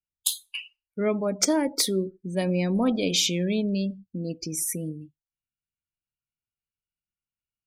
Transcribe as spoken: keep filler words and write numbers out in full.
Robo tatu za mia moja ishirini ni tisini.